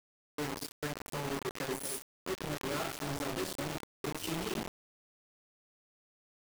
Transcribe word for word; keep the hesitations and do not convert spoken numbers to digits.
straightforward because looking at the options on this one, it's unique.